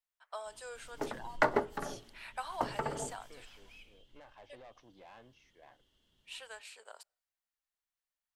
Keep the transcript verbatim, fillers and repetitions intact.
嗯，就是说治安的问题。然后我还在想，就是是是，那还是要注意安全。是的，是的。